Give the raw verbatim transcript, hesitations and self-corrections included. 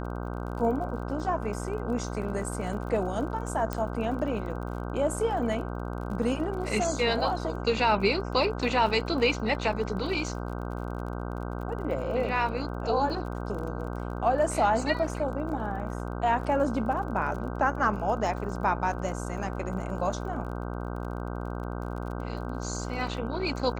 Como tu já visse o estilo desse ano? Porque o ano passado só tinha brilho. E esse ano, hein? Brilho no Esse São João, ano, achei que... tu já viu? Foi? Tu já viu tudo isso, né? Tu já viu tudo isso? Mulher, Tu já viu olha tudo? tudo. Olha só, as roupas que eu vi mais é aquelas de babado. Tá na moda, é aqueles babados descendo, aqueles... Não gosto, não. Eu não sei, acho bonito roupa